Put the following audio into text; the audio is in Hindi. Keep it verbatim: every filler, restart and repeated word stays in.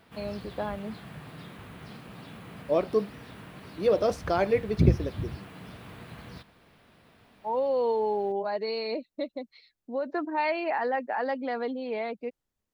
है उनकी कहानी। और तुम ये बताओ स्कारलेट विच कैसे लगती थी? ओ अरे वो तो भाई अलग अलग लेवल ही है,